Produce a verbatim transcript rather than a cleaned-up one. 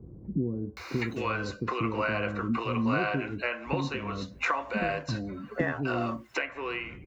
was political, was ad, political ad after political ad, and, and mostly it was Trump ads. Yeah. Uh, thankfully,